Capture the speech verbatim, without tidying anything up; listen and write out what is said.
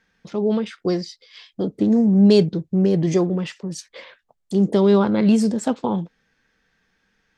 para algumas coisas. Eu tenho medo, medo de algumas coisas. Então eu analiso dessa forma.